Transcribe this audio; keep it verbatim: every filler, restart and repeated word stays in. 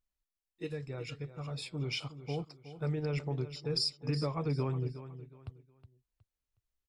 Élagage, réparation de charpente, aménagement de pièces, débarras de grenier.